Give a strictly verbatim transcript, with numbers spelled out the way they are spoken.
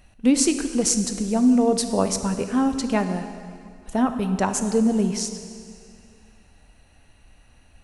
Lucy could listen to the young lord's voice by the hour together, without being dazzled in the least.